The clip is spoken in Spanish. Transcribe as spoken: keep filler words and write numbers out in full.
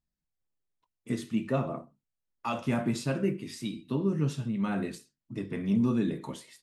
explicaba a que a pesar de que sí, todos los animales, dependiendo del ecosistema,